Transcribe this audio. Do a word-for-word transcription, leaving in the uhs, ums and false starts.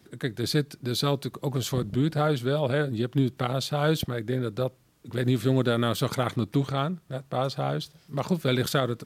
Kijk, er zit er zal natuurlijk ook een soort buurthuis wel. Hè? Je hebt nu het Paashuis, maar ik denk dat dat... Ik weet niet of jongeren daar nou zo graag naartoe gaan, naar het Paashuis. Maar goed, wellicht zou dat